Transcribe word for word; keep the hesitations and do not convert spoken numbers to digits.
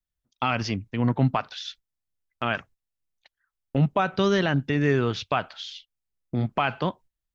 A ver, sí, tengo uno con patos. A ver, un pato delante de dos patos. Un pato